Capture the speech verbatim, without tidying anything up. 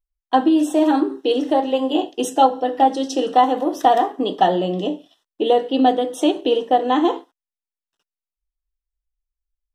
अभी इसे हम पील कर लेंगे। इसका ऊपर का जो छिलका है वो सारा निकाल लेंगे। पीलर की मदद से पील करना है।